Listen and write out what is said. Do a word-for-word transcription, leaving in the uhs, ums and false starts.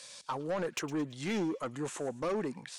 I want it to rid you of your forebodings.